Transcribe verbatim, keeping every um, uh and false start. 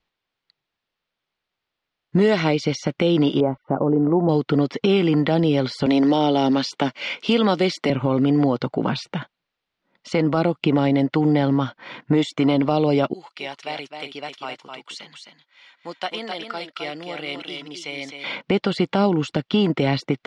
Myöhäisessä teini-iässä olin lumoutunut Elin Danielssonin maalaamasta Hilma Westerholmin muotokuvasta. Sen barokkimainen tunnelma, mystinen valo ja uhkeat värit tekivät vaikutuksen. Mutta ennen kaikkea nuoreen ihmiseen vetosi taulusta kiinteästi